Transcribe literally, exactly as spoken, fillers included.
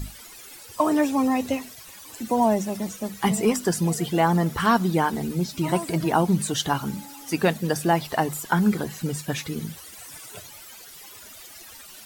Oh, and there's one right there. The boys, I guess. Als erstes muss ich lernen, Pavianen nicht direkt in die Augen zu starren. Sie könnten das leicht als Angriff missverstehen.